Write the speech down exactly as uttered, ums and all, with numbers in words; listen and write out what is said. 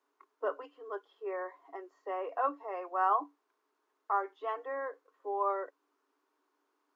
But we can look here and say, okay, well, our gender for